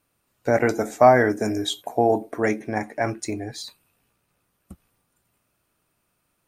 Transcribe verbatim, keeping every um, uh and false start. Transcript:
Better the fire than this cold breakneck emptiness.